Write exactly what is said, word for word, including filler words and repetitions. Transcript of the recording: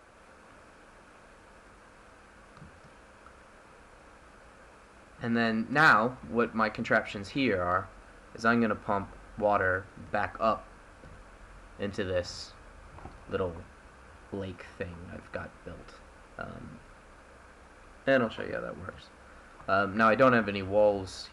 And then now what my contraptions here are is I'm going to pump water back up into this little lake thing I've got built. Um, and I'll show you how that works. Um, now I don't have any walls